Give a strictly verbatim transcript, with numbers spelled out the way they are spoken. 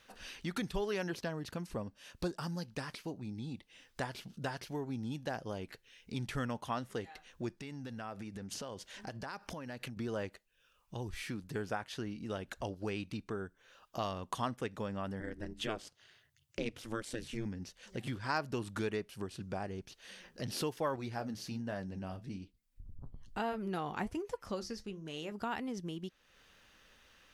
You can totally understand where he's coming from. But I'm like, that's what we need. That's that's where we need that, like, internal conflict yeah. within the Na'vi themselves. Mm-hmm. At that point, I can be like, oh, shoot, there's actually, like, a way deeper uh, conflict going on there than just apes versus humans. Like, you have those good apes versus bad apes. And so far, we haven't seen that in the Na'vi. Um, no, I think the closest we may have gotten is maybe